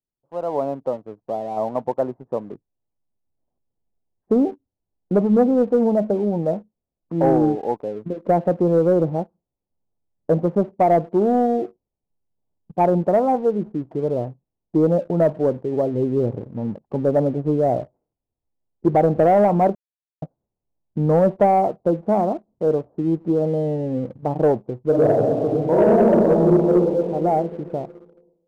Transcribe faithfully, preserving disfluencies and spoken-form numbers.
Fuera bueno entonces para un apocalipsis zombie. Sí, lo primero que yo tengo una segunda y Oh, ok. mi casa tiene verja. Entonces, para tú, para entrar al edificio, ¿verdad? Tiene una puerta igual de hierro, no- completamente sellada. Y para entrar a la marca no está techada, pero sí tiene barrotes, ¿verdad? Jalar, quizá.